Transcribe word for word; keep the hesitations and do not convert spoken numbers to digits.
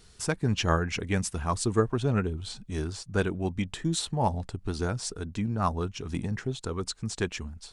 Second charge against the House of Representatives is that it will be too small to possess a due knowledge of the interest of its constituents.